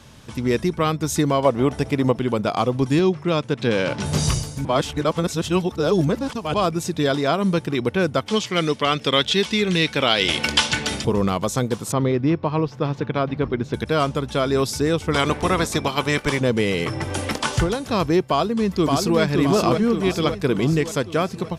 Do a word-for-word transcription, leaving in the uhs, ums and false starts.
ඇතිවී ඇති ප්‍රාන්ත සීමාවන් විවෘත කිරීම පිළිබඳ අරබුදය උග්‍ර අතට වාර්ෂික ශ්‍රේෂ්ඨ උමෙතවාද සිට යලි ආරම්භ කිරීමට දකුණු ඔස්ට්‍රේලියානු ප්‍රාන්ත රාජ්‍යය තීරණය කරයි. කොරෝනා වසංගත සමයේදී පහළොස් දහසකට අධික පිරිසකට අන්තර්ජාලය ඔස්සේ ඔස්ට්‍රේලියානු පුරවැසි භාවය පිරිනැමේ. ශ්‍රී ලංකාවේ පාර්ලිමේන්තුව විසිරුවා හැරීම අභියෝගයට ලක් කරමින් එක්සත් ජාතික